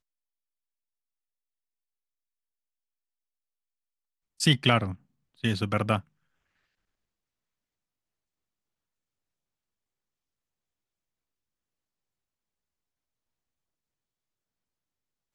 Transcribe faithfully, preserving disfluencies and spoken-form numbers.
Sí, claro. Sí, eso es verdad.